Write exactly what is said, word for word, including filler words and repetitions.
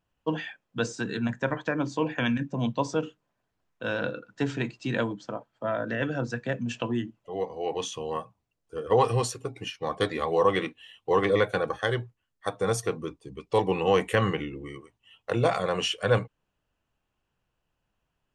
صلح، بس انك تروح تعمل صلح من ان انت منتصر، آه، تفرق كتير قوي بصراحه. فلعبها بذكاء مش طبيعي. هو هو بص هو هو هو الستات مش معتدي. هو راجل، هو راجل قال لك انا بحارب. حتى ناس كانت بت- بتطالبه ان هو يكمل و- و- قال لا، انا مش انا